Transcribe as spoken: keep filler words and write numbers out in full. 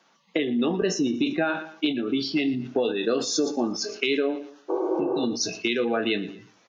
El nombre significa en origen poderoso consejero y consejero valiente.